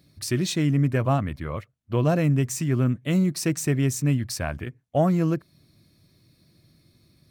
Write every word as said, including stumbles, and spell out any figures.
Yükseliş eğilimi devam ediyor. Dolar endeksi yılın en yüksek seviyesine yükseldi. on yıllık